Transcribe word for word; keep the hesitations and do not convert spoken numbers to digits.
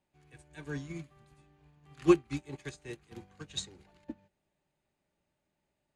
if ever you would be interested in purchasing one.